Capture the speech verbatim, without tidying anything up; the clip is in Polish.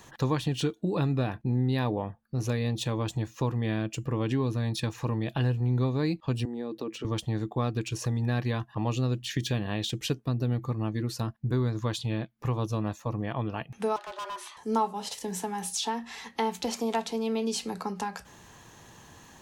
to właśnie czy U M B miało zajęcia właśnie w formie, czy prowadziło zajęcia w formie e-learningowej. Chodzi mi o to, czy właśnie wykłady, czy seminaria, a może nawet ćwiczenia jeszcze przed pandemią koronawirusa były właśnie prowadzone w formie online. Była to dla nas nowość w tym semestrze. Wcześniej raczej nie mieliśmy kontaktu